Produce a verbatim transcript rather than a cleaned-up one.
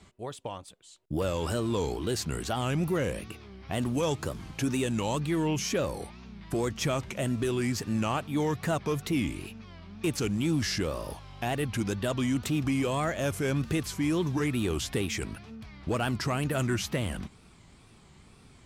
or sponsors. Well, hello, listeners. I'm Greg, and welcome to the inaugural show for Chuck and Billy's Not Your Cup of Tea. It's a new show added to the W T B R F M Pittsfield radio station. What I'm trying to understand